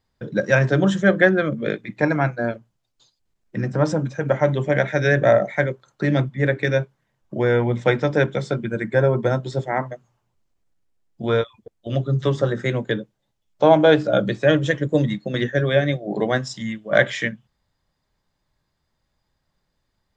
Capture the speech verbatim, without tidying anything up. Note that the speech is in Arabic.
لا يعني تيمور وشفيقة بجد بيتكلم عن ان انت مثلا بتحب حد وفجأة الحد ده يبقى حاجة قيمة كبيرة كده، و- والفايتات اللي بتحصل بين الرجالة والبنات بصفة عامة، و- وممكن توصل لفين وكده. طبعا بقى بتت- بتتعمل بشكل كوميدي كوميدي حلو يعني، ورومانسي واكشن.